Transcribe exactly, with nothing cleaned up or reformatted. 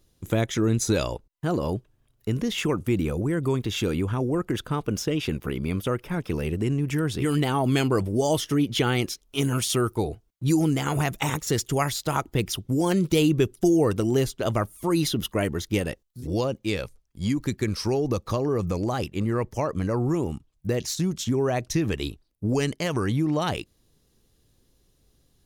Manufacture and sell. Hello. In this short video, we are going to show you how workers' compensation premiums are calculated in New Jersey. You're now a member of Wall Street Giants' Inner Circle. You will now have access to our stock picks one day before the list of our free subscribers get it. What if you could control the color of the light in your apartment or room that suits your activity whenever you like?